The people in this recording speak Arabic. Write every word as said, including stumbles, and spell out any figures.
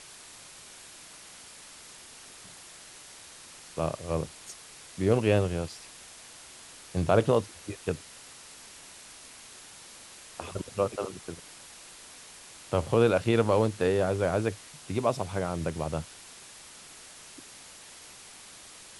لا غلط. بيلغي ينغي يا اسطى. انت عليك نقط كتير كده. احنا دلوقتي أنا اللي كده. طب خد الاخيره بقى، وانت ايه، عايزك عايزك تجيب اصعب حاجه عندك بعدها.